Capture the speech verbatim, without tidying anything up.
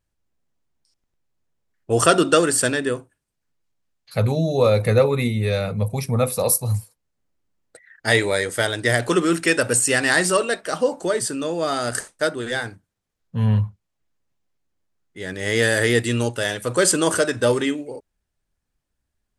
وخدوا الدوري السنه دي اهو. خدوه كدوري آه، ما فيهوش منافسه اصلا. ايوه ايوه فعلا، دي كله بيقول كده، بس يعني عايز اقول لك اهو كويس ان هو خده يعني. امم. يعني هي هي دي النقطه يعني، فكويس ان هو خد الدوري